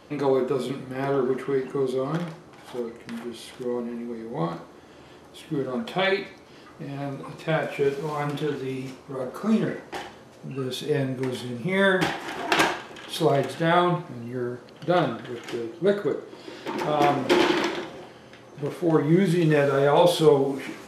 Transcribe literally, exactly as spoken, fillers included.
angle, it doesn't matter which way it goes on, so it can just screw on any way you want. Screw it on tight and attach it onto the rod cleaner. This end goes in here, slides down, and you're done with the liquid. Um, before using it, I also